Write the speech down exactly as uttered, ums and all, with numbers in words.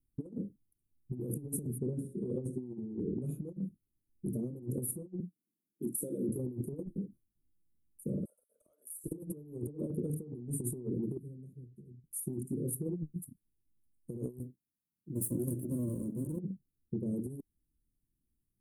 بيبقى في مثلا فراخ قصدي لحمة اتعملت أصلا اتسلقت يعني كده، فالسلق يعني يعتبر أكل أكتر من نص سوا، يعني كده كده اللحمة بتستوي كتير أصلا، فأنا إيه بسويها كده بره، وبعدين